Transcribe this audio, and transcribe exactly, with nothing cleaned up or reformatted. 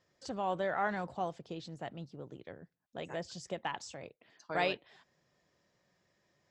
First of all, there are no qualifications that make you a leader. Like, exactly. Let's just get that straight, totally. Right?